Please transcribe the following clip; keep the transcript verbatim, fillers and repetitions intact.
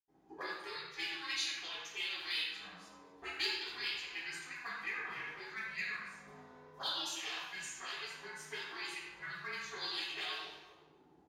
Welcome to your nationwide Toyota Rangers. We've been in the racing industry for nearly one hundred years. Almost half this time has been spent raising three-race early cattle.